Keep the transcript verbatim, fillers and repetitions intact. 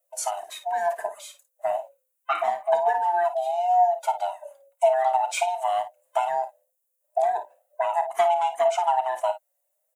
Science, well, of course, right? But, but what do you want you to do in order to achieve that? They don't do. Right? I'm, I'm sure they would know if that